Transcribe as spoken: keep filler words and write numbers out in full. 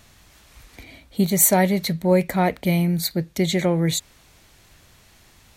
He decided to boycott games with digital restrictions.